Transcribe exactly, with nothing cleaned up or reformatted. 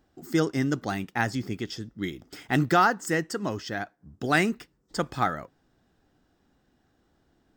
fill in the blank as you think it should read. And God said to Moshe, blank to Paro.